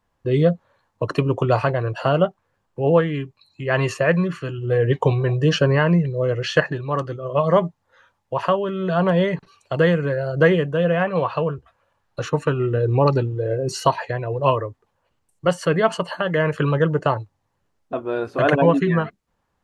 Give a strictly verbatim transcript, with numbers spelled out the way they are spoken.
دي، واكتب له كل حاجه عن الحاله، وهو ي- يعني يساعدني في الريكومنديشن، يعني ان هو يرشح لي المرض الاقرب، واحاول انا ايه اداير اضيق الدايره يعني، واحاول اشوف المرض الصح يعني او الاقرب. بس دي ابسط حاجه يعني في المجال بتاعنا. طب سؤال لكن هو في غريب ما يعني،